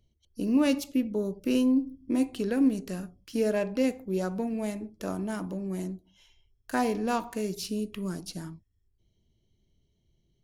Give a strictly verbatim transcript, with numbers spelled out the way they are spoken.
I ngwec pi bor piny me kilomita pyeradek wiya abongwen to nabongwen ka ilokke icingi tung acam.